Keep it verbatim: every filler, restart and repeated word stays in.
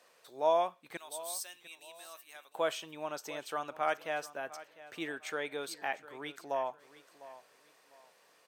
law. You can also send me an email if you have a question you want us to answer on the podcast. That's Peter Tragos at Greek Law.